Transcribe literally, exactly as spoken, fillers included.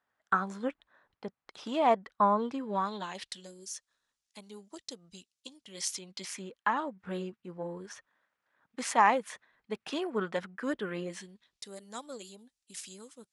answered that he had only one life to lose, and it would be interesting to see how brave he was. Besides, the king would have good reason to anomaly him if he overcame.